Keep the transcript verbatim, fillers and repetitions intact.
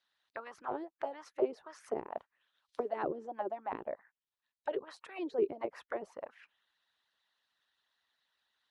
It was not that his face was sad, for that was another matter, but it was strangely inexpressive.